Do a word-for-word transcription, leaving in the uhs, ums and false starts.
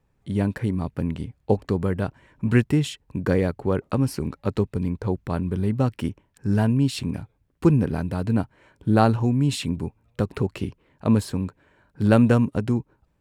ꯌꯥꯡꯈꯩ ꯃꯥꯄꯟꯒꯤ ꯑꯣꯛꯇꯣꯕꯔꯗ ꯕ꯭ꯔꯤꯇꯤꯁ, ꯒꯥꯌꯦꯛꯋꯥꯔ ꯑꯃꯁꯨꯡ ꯑꯇꯣꯞꯄ ꯅꯤꯡꯊꯧ ꯄꯥꯟꯕ ꯂꯩꯕꯥꯛꯀꯤ ꯂꯥꯟꯃꯤꯁꯤꯡꯅ ꯄꯨꯟꯅ ꯂꯥꯟꯗꯥꯗꯨꯅ ꯂꯥꯜꯍꯧꯃꯤꯁꯤꯡꯕꯨ ꯇꯛꯊꯣꯛꯈꯤ ꯑꯃꯁꯨꯡ ꯂꯝꯗꯝ ꯑꯗꯨ